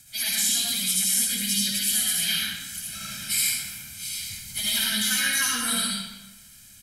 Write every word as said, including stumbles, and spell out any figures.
They have to shield things just so they can reach the other side of the map. And they have an entire copper room